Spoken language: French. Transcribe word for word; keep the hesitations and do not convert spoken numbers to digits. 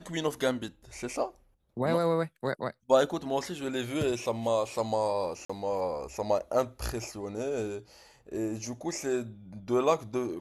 Queen of Gambit, c'est ça? Ouais, ouais, Non. ouais, ouais, ouais, ouais. Bah écoute, moi aussi je l'ai vu et ça m'a ça m'a ça m'a ça m'a impressionné et, et du coup c'est de là que de